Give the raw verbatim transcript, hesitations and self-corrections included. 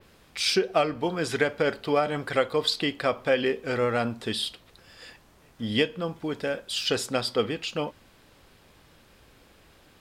Trzy albumy z repertuarem krakowskiej kapeli rorantystów. Jedną płytę z szesnastowieczną